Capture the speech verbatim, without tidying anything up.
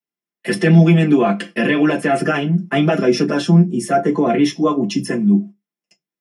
Heste-mugimenduak erregulatzeaz gain, hainbat gaixotasun izateko arriskua gutxitzen du.